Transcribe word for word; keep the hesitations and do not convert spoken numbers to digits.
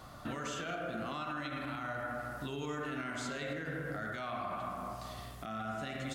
Worship and honoring our Lord and our Savior, our God. Uh, thank you